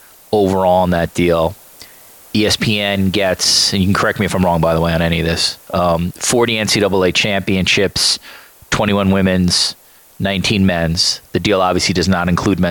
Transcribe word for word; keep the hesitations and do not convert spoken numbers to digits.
overall on that deal. E S P N gets, and you can correct me if I'm wrong, by the way, on any of this, um, forty N C double A championships, twenty-one women's, nineteen men's. The deal obviously does not include